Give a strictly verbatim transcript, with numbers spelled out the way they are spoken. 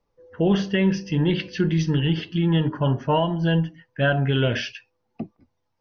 Postings, die nicht zu diesen Richtlinien konform sind, werden gelöscht.